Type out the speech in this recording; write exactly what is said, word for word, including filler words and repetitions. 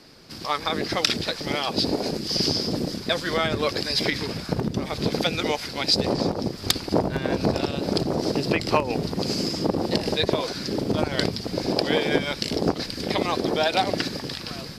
I'm having trouble protecting my arse. Everywhere I look, there's people. I have to fend them off with my sticks. And uh, there's a big pole. Yeah, big pole. Anyway, we're coming up the bear down.